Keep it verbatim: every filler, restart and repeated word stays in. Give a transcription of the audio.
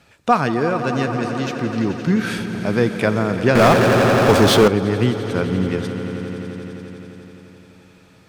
Par ailleurs, Daniel Meslich publie au P U F avec Alain Biala, professeur émérite à l'université